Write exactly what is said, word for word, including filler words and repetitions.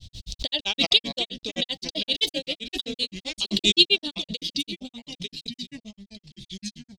তার ক্রিকেট দল ম্যাচটা হেরে যেতে আমি টিভি ভাঙতে দেখেছি।